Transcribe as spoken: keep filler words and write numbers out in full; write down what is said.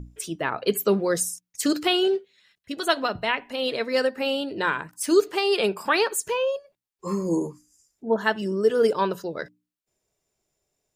teeth out. It's the worst. Tooth pain. People talk about back pain, every other pain. Nah, tooth pain and cramps pain. Ooh, will have you literally on the floor.